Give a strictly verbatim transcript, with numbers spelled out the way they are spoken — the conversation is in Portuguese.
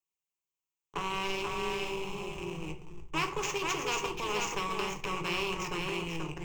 É, é conscientizar a população, né, também sobre